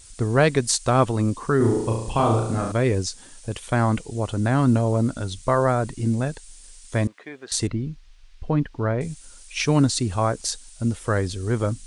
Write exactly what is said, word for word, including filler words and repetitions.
The ragged, starveling crew of pilot Narvaez had found what are now known as Burrard Inlet, Vancouver City, Point Grey, Shaughnessy Heights, and the Fraser River.